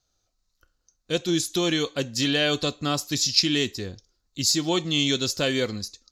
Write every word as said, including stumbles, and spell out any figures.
Эту историю отделяют от нас тысячелетия, и сегодня ее достоверность